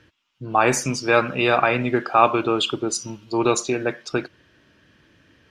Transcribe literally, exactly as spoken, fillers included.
Meistens werden eher einige Kabel durchgebissen, so dass die Elektrik